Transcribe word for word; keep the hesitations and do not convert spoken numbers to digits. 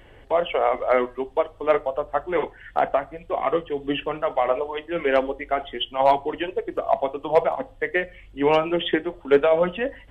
রোববার খোলার কথা থাকলেও তা কিন্তু আরো চব্বিশ ঘন্টা বাড়ানো হয়েছিল মেরামতি কাজ শেষ না হওয়া পর্যন্ত, কিন্তু আপাতত ভাবে আজ থেকে জীবনানন্দ সেতু খুলে দেওয়া হয়েছে।